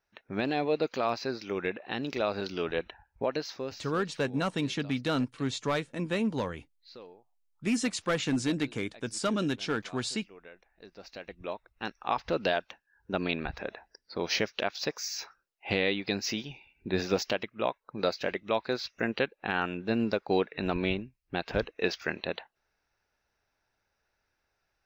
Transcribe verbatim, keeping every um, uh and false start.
Whenever the class is loaded, any class is loaded, what is first? To urge that nothing should be done through strife and vainglory. So, these expressions indicate that some in the church were seeking is the static block, and after that, the main method. So Shift F six. Here you can see this is the static block. The static block is printed, and then the code in the main method is printed.